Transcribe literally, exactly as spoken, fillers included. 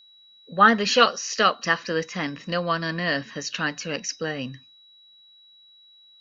Why the shots stopped after the tenth no one on Earth has tried to explain.